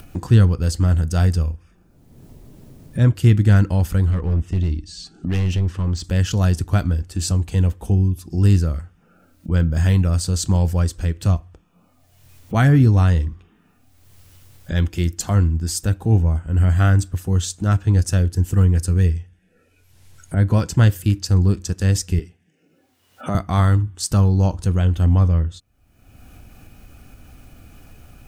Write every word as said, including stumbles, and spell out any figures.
Unclear what this man had died of. M K began offering her own theories, ranging from specialised equipment to some kind of cold laser, when behind us a small voice piped up. "Why are you lying?" M K turned the stick over in her hands before snapping it out and throwing it away. I got to my feet and looked at S K, her arm still locked around her mother's.